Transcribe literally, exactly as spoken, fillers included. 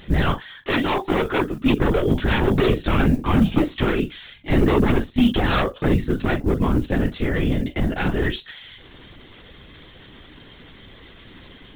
Now, there's also a group of people that will travel based on, on history, and they want to seek out places like Woodlawn Cemetery and, and others.